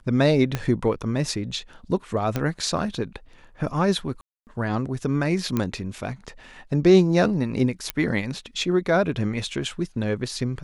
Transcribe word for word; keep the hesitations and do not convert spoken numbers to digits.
The maid who brought the message looked rather excited. Her eyes were round with amazement, in fact, and being young and inexperienced, she regarded her mistress with nervous sympathy.